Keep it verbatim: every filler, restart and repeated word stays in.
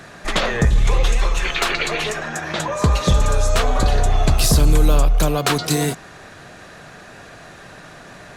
Qui s'en là, t'as la beauté.